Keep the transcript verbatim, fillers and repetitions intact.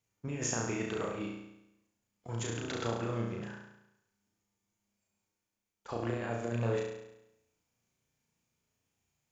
میرسم به یه دوراهی، اونجا دو تا تابلو میبینم. تابلوی اول نوشته